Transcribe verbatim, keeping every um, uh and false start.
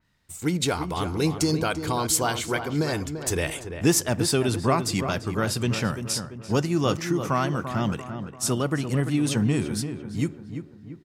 Free job on linkedin.com slash recommend today. This episode is brought to you by Progressive Insurance. Whether you love true crime or comedy, celebrity interviews or news, you...